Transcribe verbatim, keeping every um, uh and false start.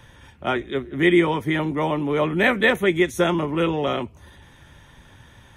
uh, video of him growing. We'll never definitely get some of little uh,